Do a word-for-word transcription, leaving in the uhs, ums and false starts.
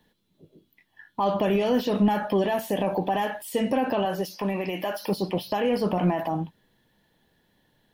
El període ajornat podrà ser recuperat sempre que les disponibilitats pressupostàries ho permeten.